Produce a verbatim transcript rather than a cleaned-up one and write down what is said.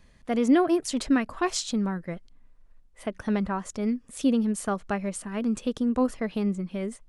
"That is no answer to my question, Margaret," said Clement Austin, seating himself by her side and taking both her hands in his.